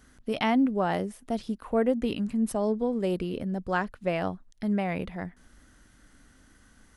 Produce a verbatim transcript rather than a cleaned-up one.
The end was that he courted the inconsolable lady in the black veil and married her.